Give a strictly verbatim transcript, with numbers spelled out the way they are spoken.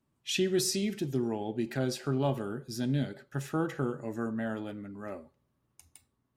She received the role because her lover, Zanuck, preferred her over Marilyn Monroe.